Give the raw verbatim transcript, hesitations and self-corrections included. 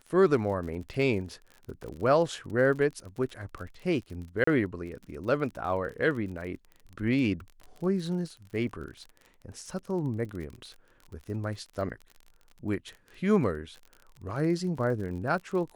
furthermore maintains that the Welsh rarebits of which I partake invariably at the eleventh hour every night breed poisonous vapors and subtle megrims within my stomach, which humours, rising by their natural